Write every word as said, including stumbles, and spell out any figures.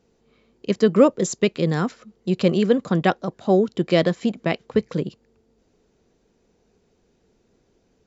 If the group is big enough, you can even conduct a poll to gather feedback quickly.